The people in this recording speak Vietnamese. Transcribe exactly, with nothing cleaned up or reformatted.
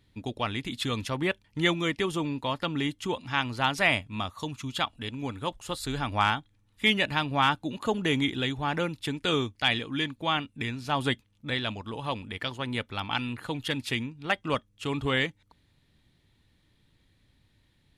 Cục Quản lý Thị trường cho biết, nhiều người tiêu dùng có tâm lý chuộng hàng giá rẻ mà không chú trọng đến nguồn gốc xuất xứ hàng hóa. Khi nhận hàng hóa cũng không đề nghị lấy hóa đơn, chứng từ, tài liệu liên quan đến giao dịch. Đây là một lỗ hổng để các doanh nghiệp làm ăn không chân chính, lách luật, trốn thuế.